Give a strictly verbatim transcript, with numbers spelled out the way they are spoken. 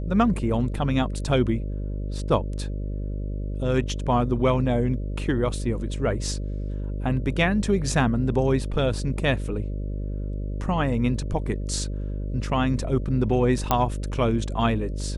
The monkey, on coming up to Toby, stopped, urged by the well-known curiosity of its race, and began to examine the boy's person carefully, prying into pockets and trying to open the boy's half-closed eyelids.